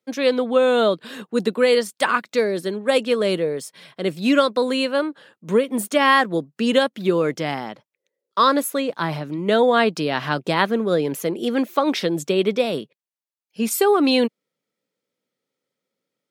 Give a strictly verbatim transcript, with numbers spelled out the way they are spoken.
country in the world with the greatest doctors and regulators. And if you don't believe him, Britain's dad will beat up your dad. Honestly, I have no idea how Gavin Williamson even functions day to day. He's so immune